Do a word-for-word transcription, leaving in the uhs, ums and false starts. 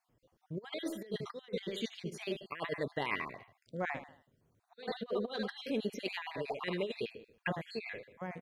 What is the good that you can take out of the bad? Right. What, what, what good can you take out of it? I made it. I'm here. Right.